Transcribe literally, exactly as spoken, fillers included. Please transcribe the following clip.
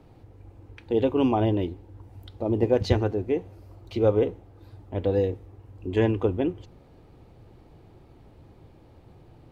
তো এটা কোনো মানে নেই। তো আমি দেখাচ্ছি আপনাদেরকে কিভাবে এটারে জয়েন করবেন।